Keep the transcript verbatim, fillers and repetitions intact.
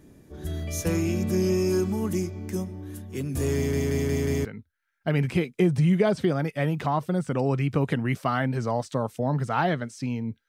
I mean, do you guys feel any any confidence that Oladipo can refine his all-star form? Because I haven't seen